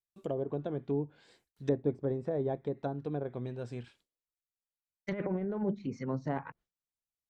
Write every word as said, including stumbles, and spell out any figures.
pero a ver, cuéntame tú de tu experiencia de allá, ¿qué tanto me recomiendas ir? Te recomiendo muchísimo, o sea,